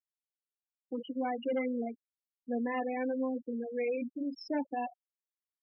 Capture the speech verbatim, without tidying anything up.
which is why getting like the mad animals and the raids and stuff, that